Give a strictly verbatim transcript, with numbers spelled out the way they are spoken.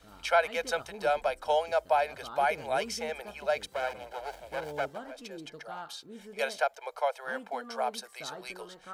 Try to get something done by calling up Biden because Biden likes him and he likes Biden. Westchester drops. You gotta stop the MacArthur Airport drops of these illegals.